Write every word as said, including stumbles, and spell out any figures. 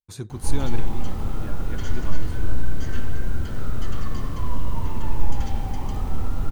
Prosecuzione delle linee ferroviarie rimane sulla